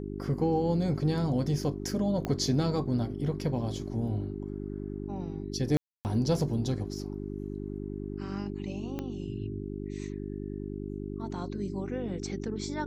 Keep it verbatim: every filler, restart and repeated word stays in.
그거는 그냥 어디서 틀어놓고 지나가구나 이렇게 봐가지고 어. 제대로 앉아서 본 적이 없어. 아, 그래. 아, 나도 이거를 제대로 시작